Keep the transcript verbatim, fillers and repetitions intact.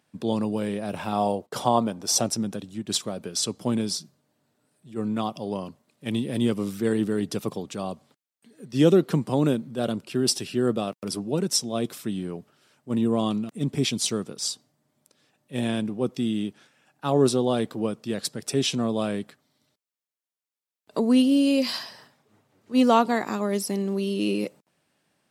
blown away at how common the sentiment that you describe is. So point is, you're not alone, and you, and you have a very, very difficult job. The other component that I'm curious to hear about is what it's like for you when you're on inpatient service, and what the hours are like, what the expectation are like. We we log our hours, and we